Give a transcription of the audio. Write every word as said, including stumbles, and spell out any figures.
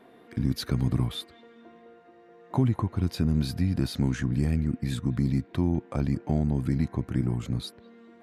ljudska modrost. Kolikokrat se nam zdi, da smo v življenju izgubili to ali ono veliko priložnost,